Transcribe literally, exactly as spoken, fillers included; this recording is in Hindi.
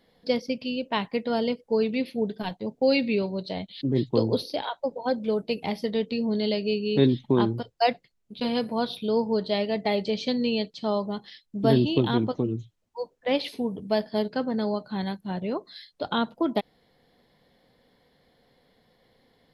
जैसे कि ये पैकेट वाले कोई भी फूड खाते हो, कोई भी हो वो चाहे, तो बिल्कुल उससे आपको बहुत ब्लोटिंग एसिडिटी होने लगेगी। बिल्कुल आपका गट जो है बहुत स्लो हो जाएगा, डाइजेशन नहीं अच्छा होगा। वहीं बिल्कुल आप अगर बिल्कुल वो फ्रेश फूड, घर का बना हुआ खाना खा रहे हो, तो आपको